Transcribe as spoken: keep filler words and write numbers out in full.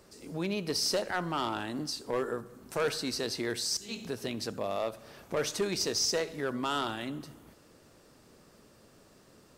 we need to set our minds, or, or first he says here, seek the things above. Verse two, he says, set your mind.